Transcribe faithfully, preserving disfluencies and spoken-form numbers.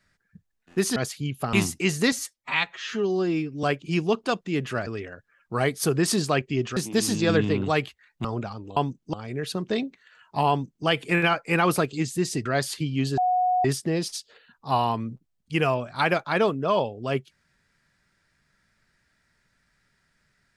This is he found. Is is this actually like he looked up the address earlier, right? So this is like the address. This is the other thing, like found online or something. Um, like and I, and I was like, is this address he uses business? Um, you know, I don't I don't know. Like